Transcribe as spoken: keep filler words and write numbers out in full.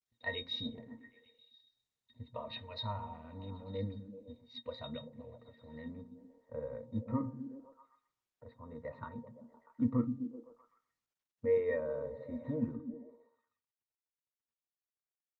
Alexis, heu, je sais pas, j'aimerais ça à un ami mon ami, c'est pas sa blonde, non, après son ami, heu, il peut, parce qu'on était cinq, il peut, mais heu, c'est tout, là.